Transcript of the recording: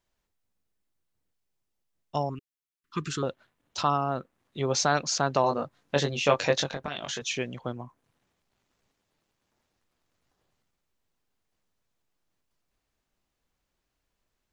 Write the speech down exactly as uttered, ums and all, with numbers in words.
哦，会比如说它有个三三刀的，但是你需要开车开半小时去，你会吗？